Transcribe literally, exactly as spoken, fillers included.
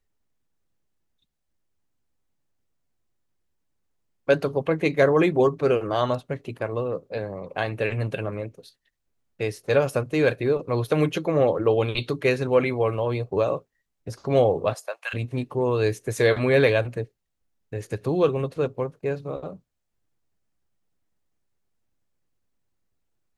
Me tocó practicar voleibol, pero nada más practicarlo eh, a entrar en entrenamientos. Este, era bastante divertido. Me gusta mucho como lo bonito que es el voleibol, ¿no? Bien jugado. Es como bastante rítmico, este, se ve muy elegante. Este, ¿tú algún otro deporte que has jugado?